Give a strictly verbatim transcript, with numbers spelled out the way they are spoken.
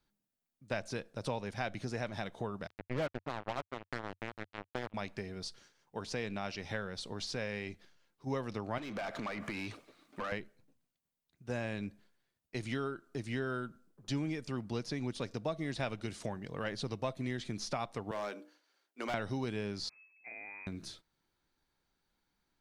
That's it. That's all they've had because they haven't had a quarterback. Mike Davis, or say a Najee Harris, or say whoever the running back might be, right? Then if you're if you're doing it through blitzing, which like the Buccaneers have a good formula, right? So the Buccaneers can stop the run no matter who it is. And